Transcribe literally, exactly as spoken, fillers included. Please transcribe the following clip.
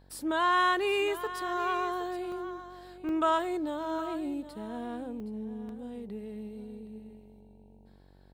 Many's the time, by night and by day.